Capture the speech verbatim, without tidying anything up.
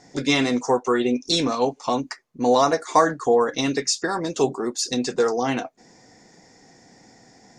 began incorporating emo, punk, melodic hardcore, and experimental groups into their lineup.